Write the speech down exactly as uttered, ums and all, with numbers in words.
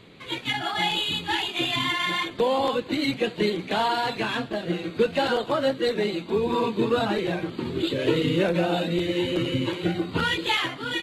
goobtii kasii ka gacantani godkada qodatay bay ku gubayaan shayagaani